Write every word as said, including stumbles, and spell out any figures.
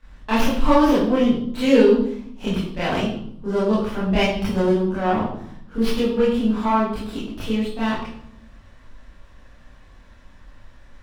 "I suppose it wouldn't do," hinted Billy, with a look from Ben to the little girl, who stood winking hard to keep the tears back.